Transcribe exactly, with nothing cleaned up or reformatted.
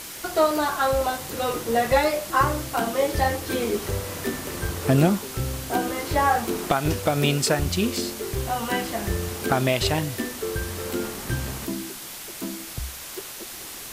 Ito na ang mushroom. Ilagay ang parmesan cheese. Ano? Parmesan. Pam paminsan cheese? Parmesan. Parmesan.